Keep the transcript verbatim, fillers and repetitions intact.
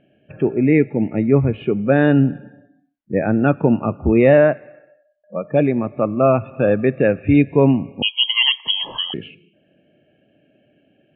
إليكم أيها الشبان لأنكم أقوياء وكلمة الله ثابتة فيكم.